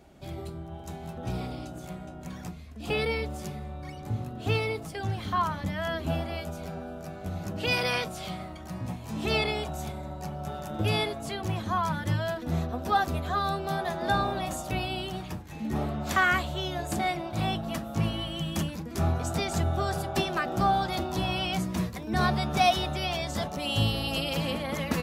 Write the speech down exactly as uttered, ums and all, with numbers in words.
Hit it, hit it to me harder. Hit it, hit it, hit it, hit it to me harder. I'm walking home on a lonely street, high heels and aching feet. Is this supposed to be my golden years? Another day you disappear.